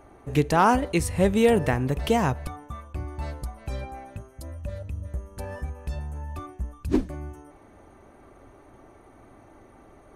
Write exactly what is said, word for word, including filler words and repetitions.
Guitar is heavier than the cap.